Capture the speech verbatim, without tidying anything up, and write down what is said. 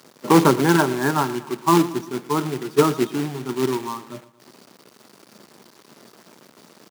osad Meremäe elanikud haldusreformiga seoses ühineda Võrumaaga.